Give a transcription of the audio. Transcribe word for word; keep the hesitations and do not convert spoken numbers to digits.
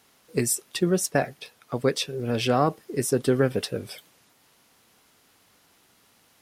is "to respect", of which "rajab" is a derivative.